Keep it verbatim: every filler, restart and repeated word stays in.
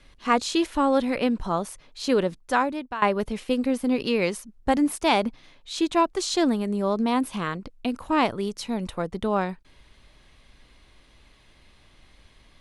Had she followed her impulse, she would have darted by with her fingers in her ears, but instead, she dropped the shilling in the old man's hand and quietly turned toward the door.